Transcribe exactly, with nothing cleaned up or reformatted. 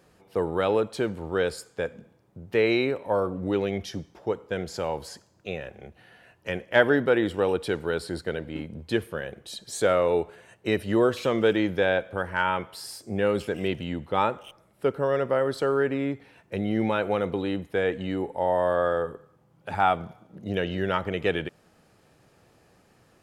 the relative risk that they are willing to put themselves in. And everybody's relative risk is going to be different. So if you're somebody that perhaps knows that maybe you got the coronavirus already, and you might want to believe that you are have, you know, you're not going to get it